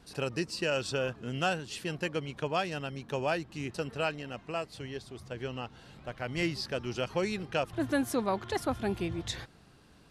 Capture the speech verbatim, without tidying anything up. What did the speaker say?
Tradycja, że na świętego Mikołaja, na Mikołajki centralnie na placu jest ustawiona taka miejska duża choinka. Prezydent Suwałk Czesław Frankiewicz.